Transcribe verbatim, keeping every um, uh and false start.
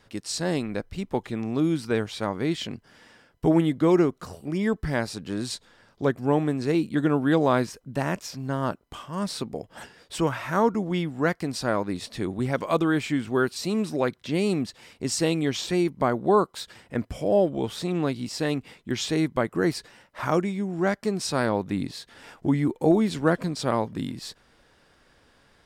It's saying that people can lose their salvation. But when you go to clear passages like Romans eight, you're going to realize that's not possible. So how do we reconcile these two? We have other issues where it seems like James is saying you're saved by works, and Paul will seem like he's saying you're saved by grace. How do you reconcile these? Well, you always reconcile these